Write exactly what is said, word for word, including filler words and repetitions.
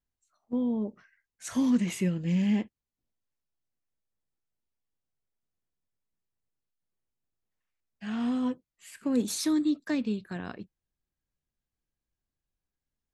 そう、そうですよね。ああ、すごい、一生に一回でいいから、い